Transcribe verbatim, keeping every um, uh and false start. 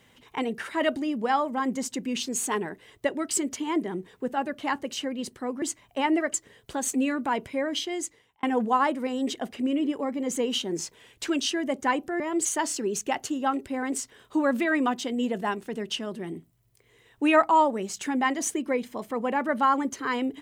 an incredibly well-run distribution center that works in tandem with other Catholic Charities programs and their plus nearby parishes and a wide range of community organizations to ensure that diaper and accessories get to young parents who are very much in need of them for their children. We are always tremendously grateful for whatever volunteer